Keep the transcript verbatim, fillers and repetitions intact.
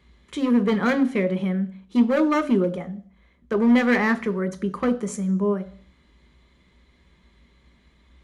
After you have been unfair to him, he will love you again, but will never afterwards be quite the same boy.